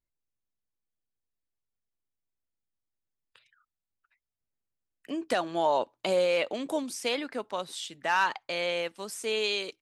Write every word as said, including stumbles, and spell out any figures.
Então, ó, é, um conselho que eu posso te dar é você